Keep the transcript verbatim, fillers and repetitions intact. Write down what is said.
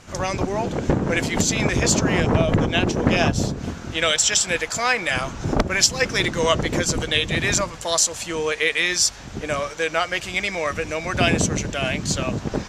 around the world, but if you've seen the history of the natural gas, you know, it's just in a decline now, but it's likely to go up because of the nature. It is a fossil fuel. It is, you know, they're not making any more of it. No more dinosaurs are dying, so